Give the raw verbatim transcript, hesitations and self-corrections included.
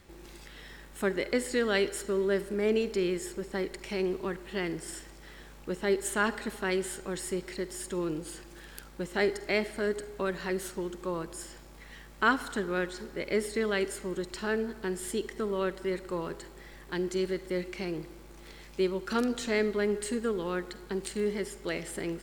For the Israelites will live many days without king or prince, without sacrifice or sacred stones, without ephod or household gods. Afterward, the Israelites will return and seek the Lord their God and David their king. They will come trembling to the Lord and to his blessings